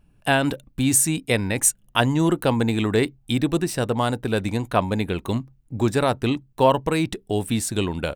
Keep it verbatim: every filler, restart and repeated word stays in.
And പിസിഎൻഎക്സ് അഞ്ഞൂറ് കമ്പനികളുടെ ഇരുപത് ശതമാനത്തിലധികം കമ്പനികൾക്കും ഗുജറാത്തിൽ കോർപ്പറേറ്റ് ഓഫീസുകളുണ്ട്.